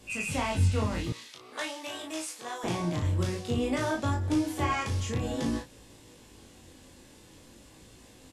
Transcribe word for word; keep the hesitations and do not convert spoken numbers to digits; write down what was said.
It's a sad story. My name is Flo and I work in a button factory.